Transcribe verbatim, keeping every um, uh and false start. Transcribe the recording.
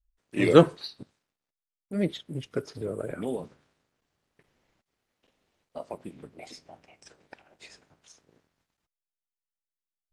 Игорь. Ну, видишь, видишь, поцеловала я. Ну ладно. А попить бы не смотреть.